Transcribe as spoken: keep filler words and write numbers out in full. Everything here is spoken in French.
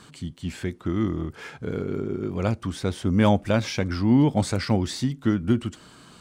qui, qui fait que euh, voilà, tout ça se met en place chaque jour, en sachant aussi que de toute